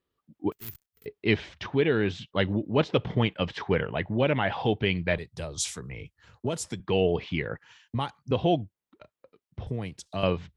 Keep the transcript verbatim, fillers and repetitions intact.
if, if Twitter is like, what's the point of Twitter? Like, what am I hoping that it does for me? What's the goal here? My, the whole point of